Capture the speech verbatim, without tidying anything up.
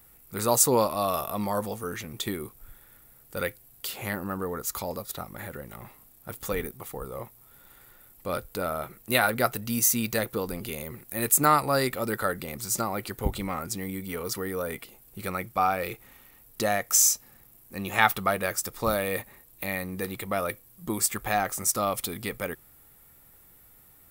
There's also a, a Marvel version too that I can't remember what it's called off the top of my head right now. I've played it before though. But uh, yeah, I've got the D C deck building game, and it's not like other card games. It's not like your Pokemons and your Yu-Gi-Ohs where you like you can like buy decks, and you have to buy decks to play, and then you can buy like booster packs and stuff to get better.